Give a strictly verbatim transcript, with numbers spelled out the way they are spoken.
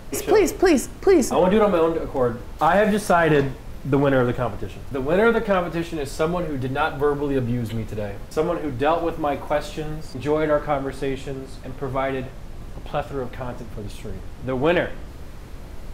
Please, please, please. I want to do it on my own accord. I have decided the winner of the competition. The winner of the competition is someone who did not verbally abuse me today. Someone who dealt with my questions, enjoyed our conversations, and provided a plethora of content for the stream. The winner